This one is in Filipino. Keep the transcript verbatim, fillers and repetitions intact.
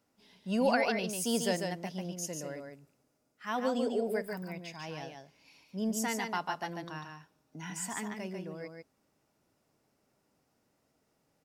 You are in a season na tahimik sa Lord. How will you overcome your trial? Minsan napapatanong ka, nasaan kayo, Lord?